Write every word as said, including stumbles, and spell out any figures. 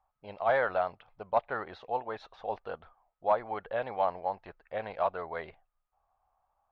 In Ireland, the butter is always salted. Why would anyone want it any other way?